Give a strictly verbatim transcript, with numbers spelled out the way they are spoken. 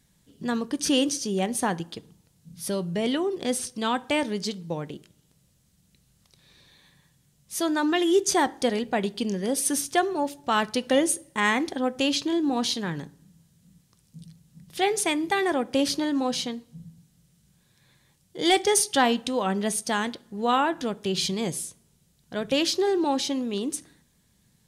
നമുക്ക് ചേഞ്ച് ചെയ്യാൻ സാധിക്കും. So balloon is not A rigid body. So നമ്മൾ ഈ ചാപ്റ്ററിൽ പഠിക്കുന്നത് system of particles and rotational motion ആണ്. ഫ്രണ്ട്സ്, എന്താണ് rotational motion? Let us try to understand what rotation is. Rotational motion means